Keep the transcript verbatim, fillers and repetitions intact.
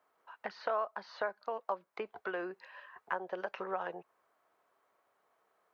I saw a circle of deep blue and the little round